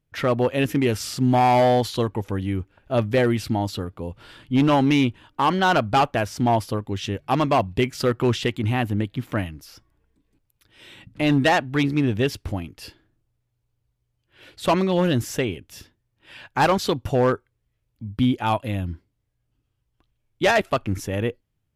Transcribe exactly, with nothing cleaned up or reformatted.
trouble, and it's going to be a small circle for you. A very small circle. You know me, I'm not about that small circle shit. I'm about big circles, shaking hands, and making friends. And that brings me to this point. So I'm going to go ahead and say it. I don't support B L M. Yeah, I fucking said it.